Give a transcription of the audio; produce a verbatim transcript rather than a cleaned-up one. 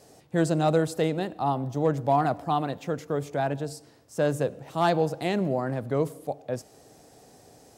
Here's another statement. Um, George Barna, a prominent church growth strategist, says that Hybels and Warren have go as